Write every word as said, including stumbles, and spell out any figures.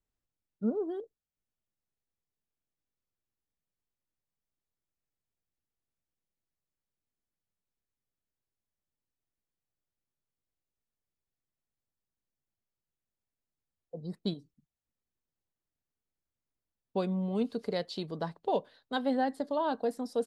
Uhum. É difícil. Foi muito criativo o Dark. Pô, na verdade, você falou, ah, quais são suas